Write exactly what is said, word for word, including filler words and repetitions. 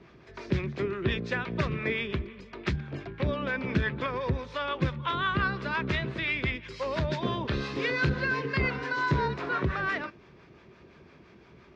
Seems to reach out for me, pulling me closer with eyes I can see. Oh, you do me more to my